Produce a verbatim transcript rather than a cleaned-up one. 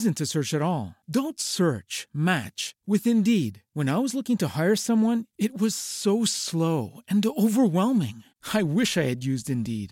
isn't to search at all. Don't search, match with Indeed. When I was looking to hire someone, it was so slow and overwhelming. I wish I had used Indeed.